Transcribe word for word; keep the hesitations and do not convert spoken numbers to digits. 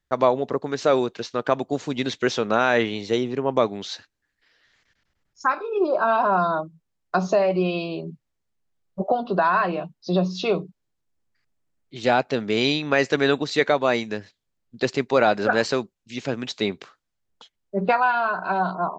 acabar uma pra começar outra, senão acaba confundindo os personagens, aí vira uma bagunça. Sabe a, a série O Conto da Aia? Você já assistiu? Já também, mas também não consegui acabar ainda. Muitas temporadas, mas essa eu vi faz muito tempo. Aquela, a, a,